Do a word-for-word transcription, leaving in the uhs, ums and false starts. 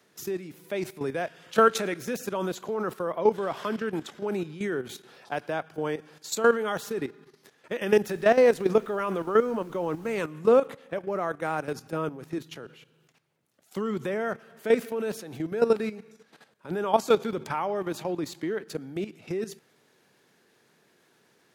city faithfully. That church had existed on this corner for over one hundred twenty years at that point, serving our city. And then today, as we look around the room, I'm going, man, look at what our God has done with his church. Through their faithfulness and humility, and then also through the power of his Holy Spirit to meet his